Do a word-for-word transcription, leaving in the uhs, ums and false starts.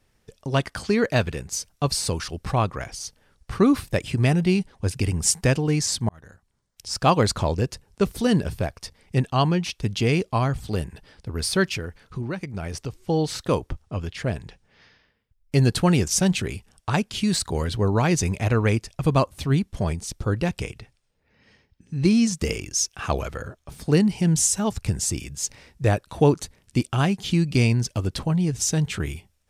like clear evidence of social progress, proof that humanity was getting steadily smarter. Scholars called it the Flynn effect, in homage to J R Flynn, the researcher who recognized the full scope of the trend. In the twentieth century, I Q scores were rising at a rate of about three points per decade. These days, however, Flynn himself concedes that, quote, the I Q gains of the twentieth century